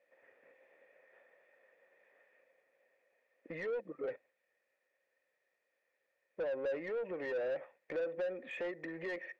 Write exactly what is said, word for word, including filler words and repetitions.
İyi olur be. Vallahi iyi olur ya. Biraz ben şey bilgi eksik